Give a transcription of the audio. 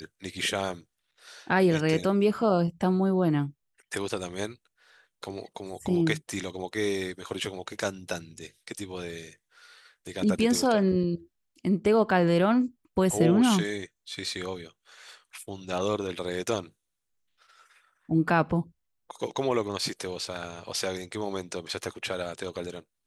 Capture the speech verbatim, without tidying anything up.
Nicky Jam. Ay, el Este, reggaetón viejo está muy bueno. ¿te gusta también? ¿Cómo, cómo, como qué Sí. estilo, como qué, mejor dicho, como qué cantante? ¿Qué tipo de, de Y cantante te pienso gusta? en, en Tego Calderón, ¿puede ser Uh, uno? sí, sí, sí, obvio. Fundador del reggaetón. Un capo. Co- ¿Cómo lo conociste vos? A- o sea, ¿en qué momento empezaste a escuchar a Tego Calderón?